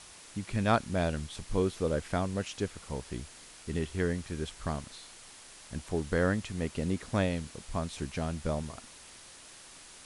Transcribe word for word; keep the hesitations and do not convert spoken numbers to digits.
You cannot, madam, suppose that I found much difficulty in adhering to this promise, and forbearing to make any claim upon Sir John Belmont.